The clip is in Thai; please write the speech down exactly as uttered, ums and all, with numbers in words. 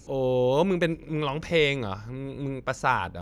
โอ้มึงเป็นมึงร้องเพลงเหรอมึงประสาทเหรอ